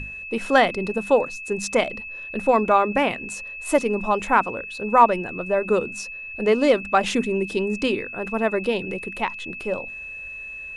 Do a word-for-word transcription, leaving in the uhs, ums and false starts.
They fled into the forests instead, and formed armed bands, setting upon travellers and robbing them of their goods, and they lived by shooting the king's deer and whatever game they could catch and kill.